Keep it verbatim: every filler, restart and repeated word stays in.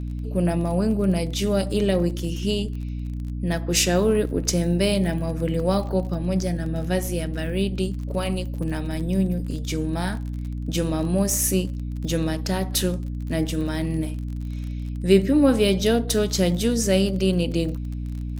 kuna mawingu na jua, ila wiki hii na kushauri utembee na mwavuli wako pamoja na mavazi ya baridi, kwani kuna manyunyu Ijumaa, Jumamosi, Jumatatu na Jumanne. Vipimo vya joto cha juu zaidi ni